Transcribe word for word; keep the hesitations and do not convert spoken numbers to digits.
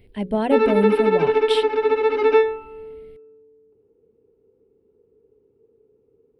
I bought a bone for watch.